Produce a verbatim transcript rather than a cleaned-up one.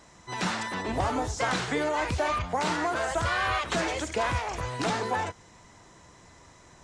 One more side, feel like that. One more side, just a cat.